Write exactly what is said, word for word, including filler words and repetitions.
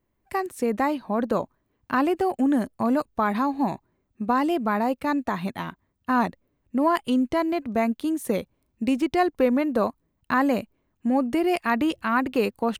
ᱠᱟᱱ ᱥᱮᱫᱟᱭ ᱦᱚᱲᱫᱚ ᱟᱞᱮᱫᱚ ᱩᱱᱟᱹᱜ ᱚᱞᱚᱜ ᱯᱟᱲᱦᱟᱣ ᱦᱚᱸ ᱵᱟᱞᱮ ᱵᱟᱲᱟᱭ ᱠᱟᱱ ᱛᱟᱦᱮᱸᱫᱼᱟ ᱟᱨ ᱱᱚᱣᱟ ᱤᱱᱴᱟᱨᱱᱮᱴ ᱵᱮᱝᱠᱤᱝ ᱥᱮ ᱰᱤᱡᱤᱴᱟᱞ ᱯᱮᱢᱮᱱᱴ ᱫᱚ ᱟᱞᱮ ᱢᱚᱫᱽᱫᱷᱮᱨᱮ ᱟᱹᱰᱤ ᱟᱸᱴ ᱜᱮ ᱠᱚᱥᱴᱚ